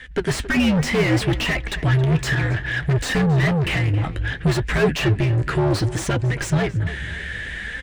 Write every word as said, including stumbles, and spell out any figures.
But the springing tears were checked by more terror when two men came up, whose approach had been the cause of the sudden excitement.